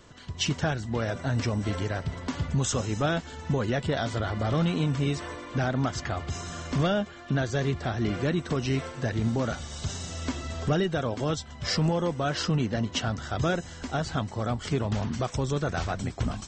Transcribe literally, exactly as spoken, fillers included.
چی طرز باید انجام بگیرد؟ مصاحبه با یکی از رهبران این حزب در مسکو و نظر تحلیلگر تاجیک در این باره. ولی در آغاز شما را به شنیدن چند خبر از همکارم خیرامان بقازاده دعوت میکنم.